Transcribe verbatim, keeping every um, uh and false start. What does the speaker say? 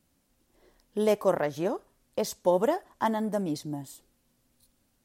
L'ecoregió és pobra en endemismes.